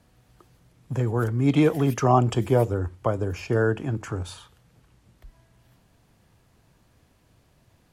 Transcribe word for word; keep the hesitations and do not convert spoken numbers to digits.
They were immediately drawn together by their shared interests.